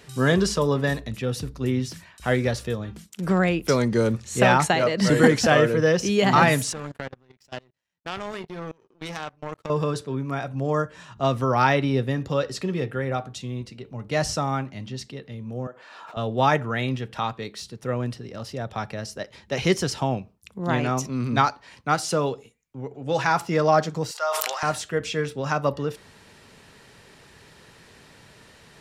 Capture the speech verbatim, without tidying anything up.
Miranda Sullivan and Joseph Gleaves, how are you guys feeling? Great. Feeling good. So yeah? excited. Yep, Super excited for this. Yes. I am so incredibly excited. Not only do we have more co-hosts, but we might have more uh, variety of input. It's going to be a great opportunity to get more guests on and just get a more uh, wide range of topics to throw into the L C I podcast that that hits us home. Right. You know, mm-hmm. not not so. We'll have theological stuff. We'll have scriptures. We'll have uplift.